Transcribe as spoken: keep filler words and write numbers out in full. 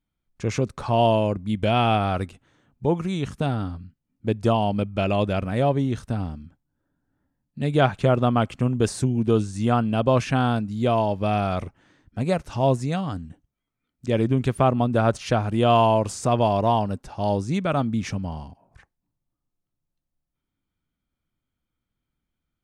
چو شد کار بی برگ بگریختم، به دام بلا در نیاویختم. نگه کردم اکنون به سود و زیان، نباشند یاور مگر تازیان. گریدون که فرمان دهد شهریار، سواران تازی برم بیشمار.